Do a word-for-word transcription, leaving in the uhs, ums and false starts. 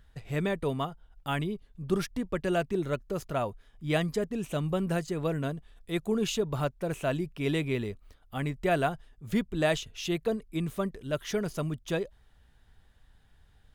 haematoma आणि दृष्टिपटलातील रक्तस्त्राव यांच्यातील संबंधाचे वर्णन एकोणीसशे बहात्तर साली केले गेले आणि त्याला व्हिप लॅश शेकन इन्फंट लक्षणसमुच्चय